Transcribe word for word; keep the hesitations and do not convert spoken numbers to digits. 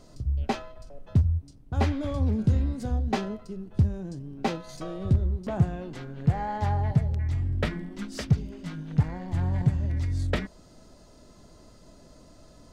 I know things are looking kind of simple, but I, I'm scared. I